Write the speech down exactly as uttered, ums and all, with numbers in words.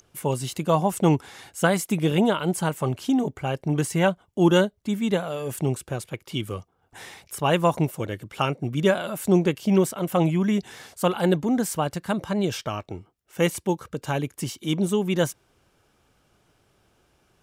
vorsichtiger Hoffnung, sei es die geringe Anzahl von Kinopleiten bisher oder die Wiedereröffnungsperspektive. Zwei Wochen vor der geplanten Wiedereröffnung der Kinos Anfang Juli soll eine bundesweite Kampagne starten. Facebook beteiligt sich ebenso wie das